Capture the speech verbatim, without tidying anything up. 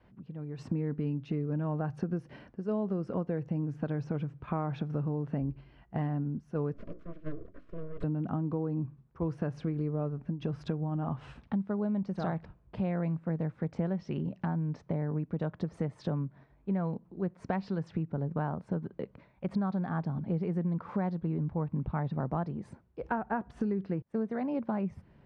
you know, your smear being due and all that. So there's there's all those other things that are sort of part of the whole thing. Um, so it's, it's sort of a fluid and an ongoing process really, rather than just a one-off. And for women to start caring for their fertility and their reproductive system, you know, with specialist people as well. So th- it's not an add-on. It is an incredibly important part of our bodies. Uh, absolutely. So is there any advice